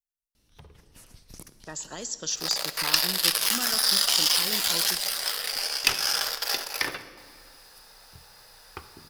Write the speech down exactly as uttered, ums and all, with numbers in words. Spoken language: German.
Das Reißverschlussverfahren wird immer noch nicht von allen Autos